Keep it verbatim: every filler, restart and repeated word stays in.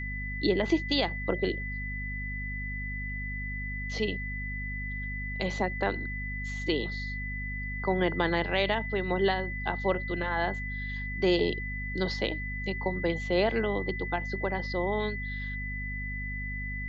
Y él asistía, porque sí, exactamente, sí. Con Hermana Herrera fuimos las afortunadas de, no sé, de convencerlo, de tocar su corazón.